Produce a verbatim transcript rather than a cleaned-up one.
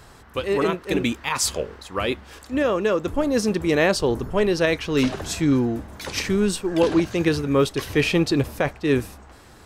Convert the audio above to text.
But we're not going to be assholes, right? No, no. The point isn't to be an asshole. The point is actually to choose what we think is the most efficient and effective